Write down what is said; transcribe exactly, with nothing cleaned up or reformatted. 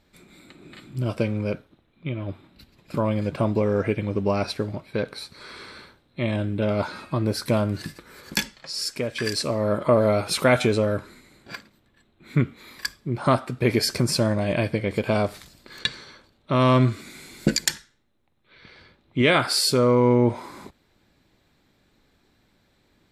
Nothing that, you know, throwing in the tumbler or hitting with a blaster won't fix. And uh, on this gun, sketches are, or uh, scratches are not the biggest concern I, I think I could have. Um, yeah, so